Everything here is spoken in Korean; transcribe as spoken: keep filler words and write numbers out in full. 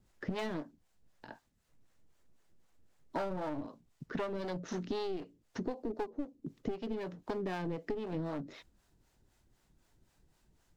그냥 어 그러면은 국이 부걱부걱 되게 되면 볶은 다음에 끓이면